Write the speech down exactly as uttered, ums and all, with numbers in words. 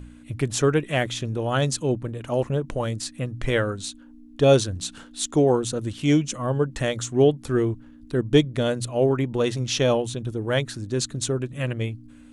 In concerted action, the lines opened at alternate points in pairs. Dozens, scores of the huge armored tanks rolled through, their big guns already blazing shells into the ranks of the disconcerted enemy.